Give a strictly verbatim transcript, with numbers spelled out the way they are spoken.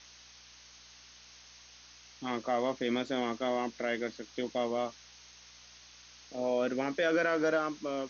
हाँ, कावा फेमस है वहाँ का, वहाँ आप ट्राई कर सकते हो कावा। और वहाँ पे अगर अगर आप